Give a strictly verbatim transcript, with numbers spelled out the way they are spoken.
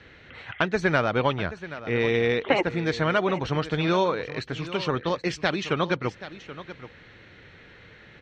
Antes de nada, Begoña, Antes de nada, eh, sí. este fin de semana, bueno, pues hemos tenido este susto y sobre todo este aviso, ¿no? Que preocupa.